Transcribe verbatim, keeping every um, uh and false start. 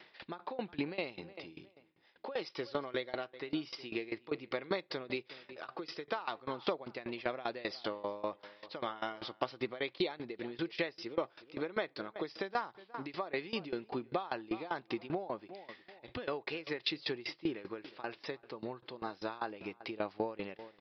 Ma complimenti! Queste sono le caratteristiche che poi ti permettono di, a quest'età, non so quanti anni ci avrà adesso, insomma sono passati parecchi anni dei primi successi, però ti permettono a quest'età di fare video in cui balli, canti, ti muovi. E poi oh, che esercizio di stile, quel falsetto molto nasale che tira fuori nel...